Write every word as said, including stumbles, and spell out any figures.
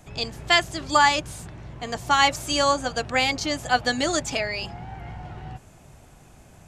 in festive lights and the five seals of the branches of the military.